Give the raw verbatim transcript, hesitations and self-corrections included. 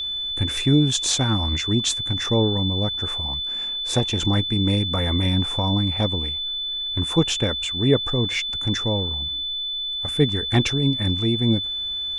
Confused sounds reached the control room electrophone, such as might be made by a man falling heavily, and footsteps reapproached the control room. A figure entering and leaving the